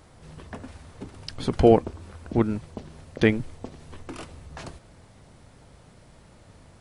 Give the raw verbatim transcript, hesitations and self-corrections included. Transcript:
support wooden thing.